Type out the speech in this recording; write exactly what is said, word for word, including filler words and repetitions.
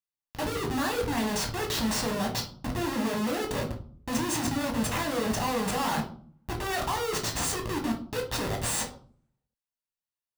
I wouldn't mind my misfortune so much if they were romantic, as Missus Morgan's Islands always are, but they are always just simply ridiculous.